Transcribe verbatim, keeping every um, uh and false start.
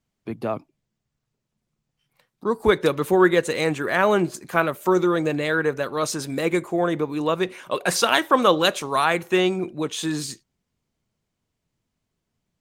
Big dog. Real quick, though, before we get to Andrew, Alan's kind of furthering the narrative that Russ is mega corny, but we love it. Aside from the let's ride thing, which is